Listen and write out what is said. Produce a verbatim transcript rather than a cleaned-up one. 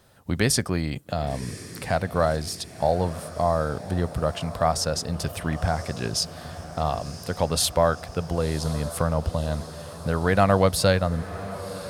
we basically um, categorized all of our video production process into three packages. Um, they're called the Spark, the Blaze, and the Inferno plan. They're right on our website on the